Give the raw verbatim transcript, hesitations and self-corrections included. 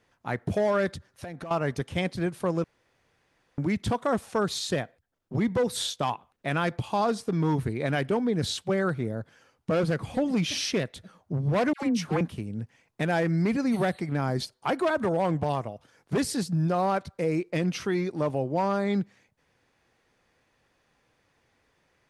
I pour it. Thank God I decanted it for a little. We took our first sip. We both stopped. And I paused the movie. And I don't mean to swear here, but I was like, holy shit, what are we drinking? And I immediately recognized I grabbed the wrong bottle. This is not a entry level wine.